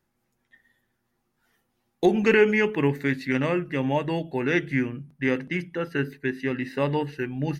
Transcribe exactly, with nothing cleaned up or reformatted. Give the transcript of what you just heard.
Un gremio profesional llamado Collegium de artistas especializados en música.